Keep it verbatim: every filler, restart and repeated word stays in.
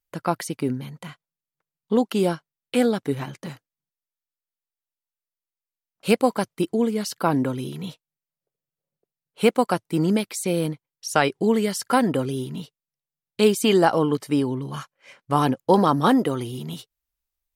kautta kaksikymmentä. Lukija Ella Pyhältö. Hepokatti uljas kandoliini. Hepokatti nimekseen sai uljas kandoliini. Ei sillä ollut viulua, vaan oma mandoliini.